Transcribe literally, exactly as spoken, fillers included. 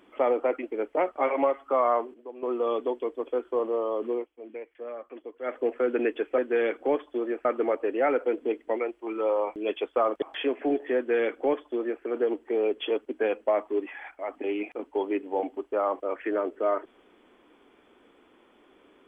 s-a arătat interesat. A rămas ca domnul doctor profesor Dorin Sândea să întocmească un fel de necesar de costuri, de materiale pentru echipamentul necesar și în funcție de costuri să vedem că ce câte paturi A T I COVID vom putea finanța.